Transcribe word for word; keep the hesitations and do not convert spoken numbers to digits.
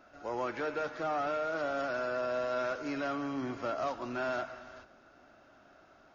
ووجدك عائلا فأغنى